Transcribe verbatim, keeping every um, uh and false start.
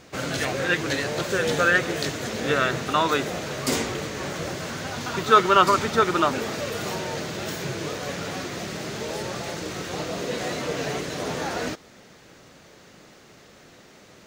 एक minute sir, एक ये है, बनाओ भाई, पीछे होके बनाओ, थोड़ा पीछे होके बनाओ।